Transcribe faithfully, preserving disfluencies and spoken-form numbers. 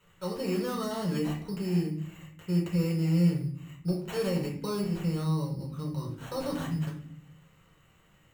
여기서 유명한 왜 닭고기 그 대회는 목줄에 몇 벌 주세요 뭐 그런 거 써서 다니죠.